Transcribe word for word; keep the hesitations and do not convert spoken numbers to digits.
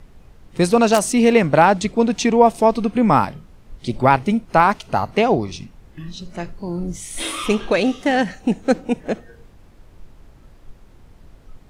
fez Dona Jaci relembrar de quando tirou a foto do primário, que guarda intacta até hoje. Já está com uns cinquenta.